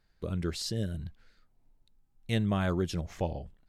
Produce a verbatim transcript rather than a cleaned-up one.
under sin in my original fall.